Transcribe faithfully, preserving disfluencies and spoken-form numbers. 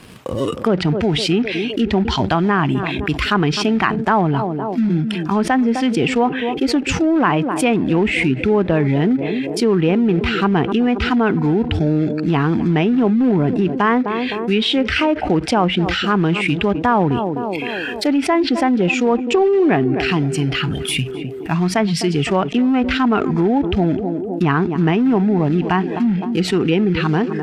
各种步行，一同跑到那里，比他们先赶到了。嗯，然后三十四节说，耶稣出来见有许多的人，就怜悯他们，因为他们如同羊没有牧人一般，于是开口教训他们许多道理。这里三十三节说，众人看见他们去。然后三十四节说，因为他们如同羊没有牧人一般，嗯，耶稣怜悯他们，